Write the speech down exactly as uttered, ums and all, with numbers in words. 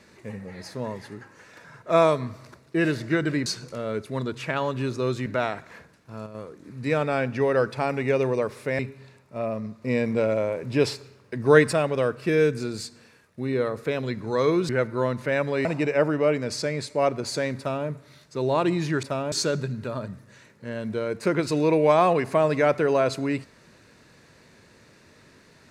Amen. Sponsor. Um, it is good to be, uh, it's one of the challenges, those of you back. Uh, Dion and I enjoyed our time together with our family, um, and uh, just a great time with our kids as we, our family grows. We have growing family. Trying to get everybody in the same spot at the same time. It's a lot easier time said than done. And uh, it took us a little while. We finally got there last week.